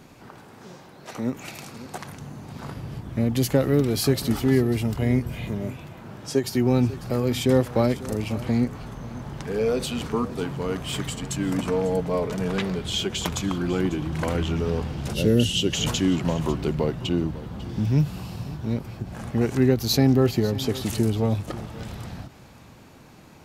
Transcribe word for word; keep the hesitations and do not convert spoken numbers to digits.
Yep. Yeah, I just got rid of a sixty-three original paint and a sixty-one L A Sheriff bike original paint. Yeah, that's his birthday bike, sixty-two. He's all about anything that's sixty-two related. He buys it up. Sure. sixty-two is my birthday bike too. Mm-hmm. Yep. We got the same birth year. I'm sixty-two as well.